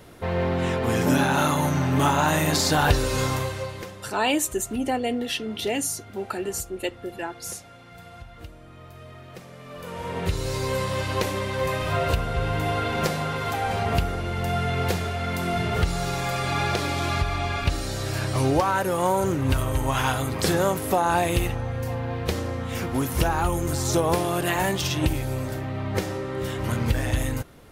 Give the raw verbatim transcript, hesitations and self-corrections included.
Preis des niederländischen Jazz-Vokalistenwettbewerbs. Oh, I don't know how to fight without a sword and shield.